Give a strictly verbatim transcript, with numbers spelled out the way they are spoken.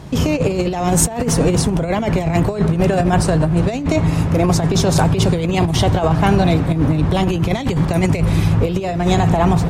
Dije, el Avanzar es, es un programa que arrancó el primero de marzo del dos mil veinte. Tenemos aquellos aquellos que veníamos ya trabajando en el, en el plan quinquenal, que justamente el día de mañana estaremos,